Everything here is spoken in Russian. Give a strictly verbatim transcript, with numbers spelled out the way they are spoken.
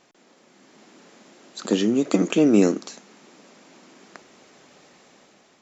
скажи мне комплимент